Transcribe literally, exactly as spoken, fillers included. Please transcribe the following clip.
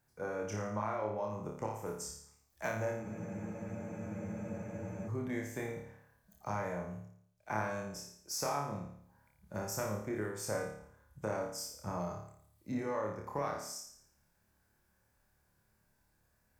uh, Jeremiah or one of the prophets? And then, who do you think I am? And Simon, uh, Simon Peter said that uh, you are the Christ.